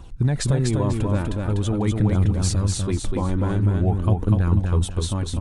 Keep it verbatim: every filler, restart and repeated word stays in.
The next day after that, I was awakened out of a sound sleep by a man who walked up and down close beside me.